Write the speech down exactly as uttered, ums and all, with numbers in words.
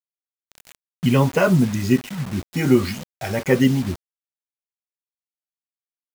Il entame des études de théologie à l'Académie de Paris.